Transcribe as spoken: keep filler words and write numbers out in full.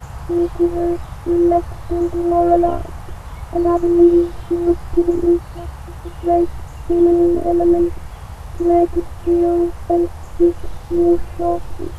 Make it feel and keep you short.